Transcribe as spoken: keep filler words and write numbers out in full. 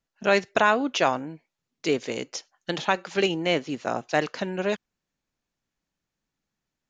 Roedd brawd John, David, yn rhagflaenydd iddo fel cynrych